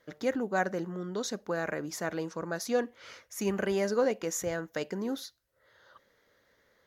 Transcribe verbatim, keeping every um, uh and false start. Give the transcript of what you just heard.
cualquier lugar del mundo se pueda revisar la información sin riesgo de que sean fake news.